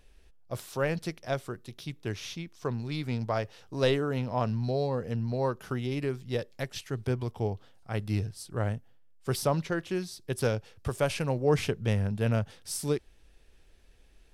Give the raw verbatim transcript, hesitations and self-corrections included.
a frantic effort to keep their sheep from leaving by layering on more and more creative yet extra biblical ideas, right? For some churches, it's a professional worship band and a slick